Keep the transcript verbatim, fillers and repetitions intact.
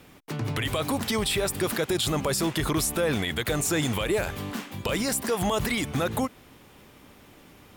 При покупке участка в коттеджном поселке Хрустальный до конца января поездка в Мадрид на куль...